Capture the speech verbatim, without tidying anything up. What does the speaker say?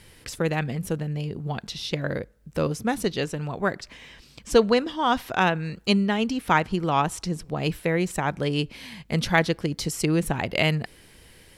for them. And so then they want to share those messages and what worked. So Wim Hof, um, in ninety-five, he lost his wife very sadly and tragically to suicide. And